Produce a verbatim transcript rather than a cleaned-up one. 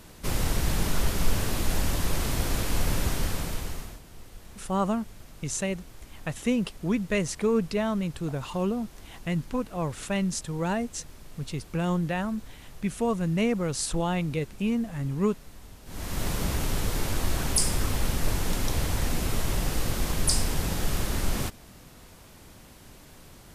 Father, he said, I think we'd best go down into the hollow and put our fence to rights, which is blown down, before the neighbor's swine get in and root.